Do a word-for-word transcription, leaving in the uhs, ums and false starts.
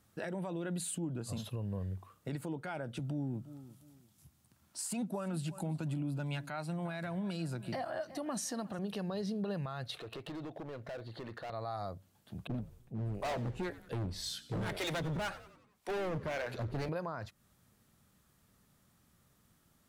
era um valor absurdo, assim. Astronômico. Ele falou, cara, tipo... Cinco anos de conta de luz da minha casa não era um mês aqui. É, tem uma cena pra mim que é mais emblemática, que é aquele documentário que aquele cara lá... Aquele, um, ah, o que? É isso. Ah, que ele vai comprar? Pô, cara. Aquele é emblemático.